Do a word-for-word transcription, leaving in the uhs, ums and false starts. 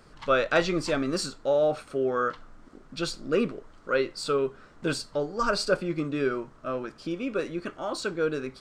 But as you can see, I mean, this is all for just label, right? So there's a lot of stuff you can do uh, with Kiwi, but you can also go to the